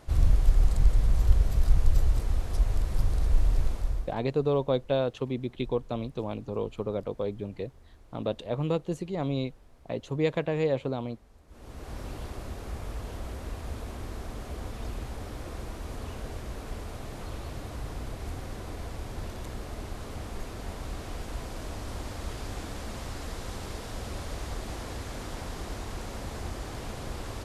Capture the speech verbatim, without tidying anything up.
আগে তো ধরো কয়েকটা ছবি বিক্রি করতামই তোমার ধরো ছোটখাটো কয়েকজনকে, বাট এখন ভাবতেছি কি আমি এই ছবি আঁকাটাকে আসলে আমি